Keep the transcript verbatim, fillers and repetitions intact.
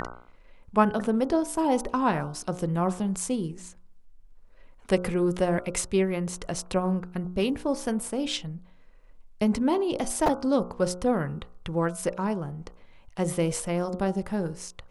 one of the middle-sized isles of the northern seas. The crew there experienced a strong and painful sensation, and many a sad look was turned towards the island as they sailed by the coast.